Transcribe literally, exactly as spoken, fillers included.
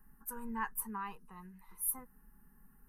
Doing that tonight, then. Since